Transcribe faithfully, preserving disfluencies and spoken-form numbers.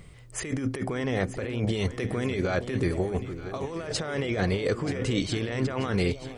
စေတုတက်ကွင်းနဲ့ပရိန်ပြင်တက်ကွင်းတွေကတစ်တွေကိုအောက်တိုဘာလခြောက်ရက်နေ့ကနေအခုရက်ထိရေလမ်းကြောင်းကနေ